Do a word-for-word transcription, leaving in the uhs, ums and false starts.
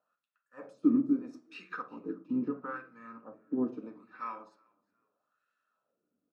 absolutely this pickup of the gingerbread man of course living house.